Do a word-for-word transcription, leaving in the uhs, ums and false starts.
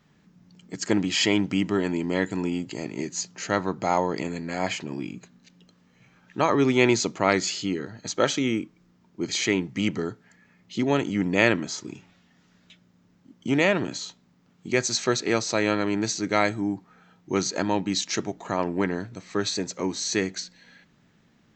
It's going to be Shane Bieber in the American League, and it's Trevor Bauer in the National League. Not really any surprise here, especially with Shane Bieber. He won it unanimously. Unanimous. He gets his first A L Cy Young. I mean, this is a guy who was M L B's Triple Crown winner, the first since oh six.